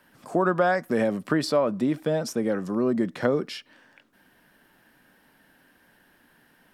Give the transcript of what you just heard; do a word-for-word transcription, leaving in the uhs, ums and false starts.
quarterback. They have a pretty solid defense. They got a really good coach.